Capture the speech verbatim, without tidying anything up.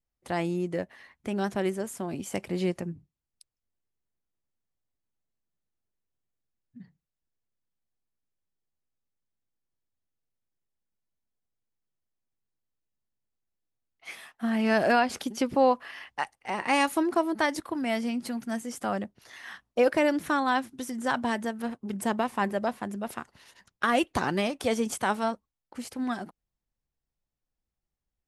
traída, tenho atualizações, você acredita? Ai, eu, eu acho que, tipo, é, é é a fome com a vontade de comer, a gente junto nessa história. Eu querendo falar, preciso desabar, desaba- desabafar, desabafar, desabafar. Aí tá, né, que a gente tava acostumado.